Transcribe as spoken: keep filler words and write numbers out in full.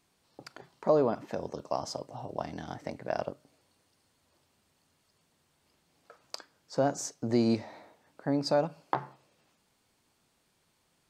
Probably won't fill the glass up the whole way now I think about it. So that's the creaming soda.